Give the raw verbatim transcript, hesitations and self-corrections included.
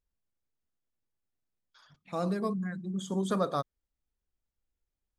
हाँ देखो, मैं देखो शुरू से बता